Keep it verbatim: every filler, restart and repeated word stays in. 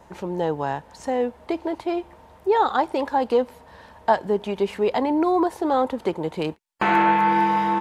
from nowhere. So dignity, yeah, I think I give uh, the judiciary an enormous amount of dignity.